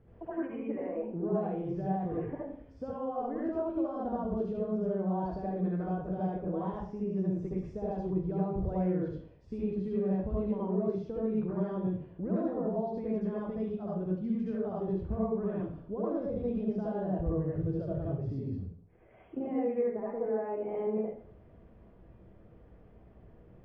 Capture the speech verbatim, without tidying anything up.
forty today. Right, exactly. So uh, we were talking a lot about Butch Jones there in the last segment about the fact that last season's success with young players seems to have put him on really sturdy ground, and really where Vols fans are now thinking of the future of this program. What are they thinking inside of that program for this upcoming season? You know, you're exactly right, and